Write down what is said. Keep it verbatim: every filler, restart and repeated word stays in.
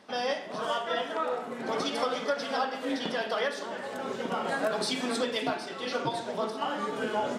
Je rappelle, au titre du Code général des collectivités territoriales, donc si vous ne souhaitez pas accepter, je pense qu'on votera.